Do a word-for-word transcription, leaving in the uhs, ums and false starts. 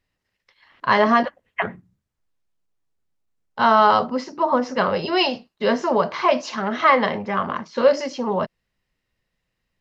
啊，然后他跟我讲，呃，不是不合适岗位，因为主要是我太强悍了，你知道吗？所有事情我